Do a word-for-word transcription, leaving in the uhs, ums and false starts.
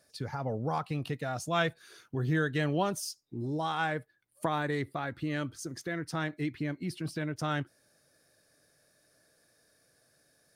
to have a rocking kick-ass life. We're here again once live Friday, five p.m. Pacific Standard Time, eight p.m. Eastern Standard Time.